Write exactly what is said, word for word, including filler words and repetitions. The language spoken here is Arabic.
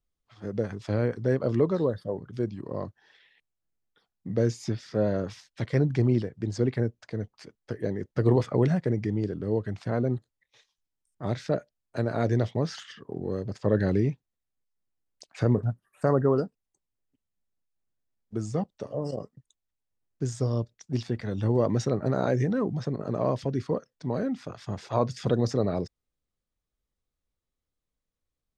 فده فده يبقى vlogger وهيصوّر فيديو آه. بس ف فكانت جميلة، بالنسبة لي كانت كانت ت يعني التجربة في أولها كانت جميلة، اللي هو كان فعلًا عارفة أنا قاعد هنا في مصر وباتفرّج عليه. فاهمة فاهمة الجو ده؟ بالضبط آه، بالضبط، دي الفكرة، اللي هو مثلًا أنا قاعد هنا ومثلًا أنا آه فاضي في وقت معيّن ف ف فهاقعد أتفرّج مثلًا على